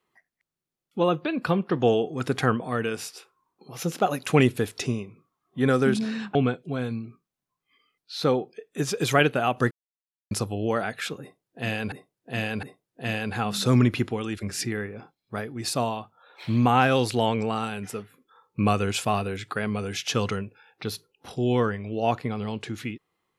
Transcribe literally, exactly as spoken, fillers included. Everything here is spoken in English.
Well, I've been comfortable with the term artist, well, since about like twenty fifteen. You know, there's mm-hmm. a moment when, so it's, it's right at the outbreak of the Civil War, actually, and and and how so many people are leaving Syria, right? We saw miles-long lines of mothers, fathers, grandmothers, children just pouring, walking on their own two feet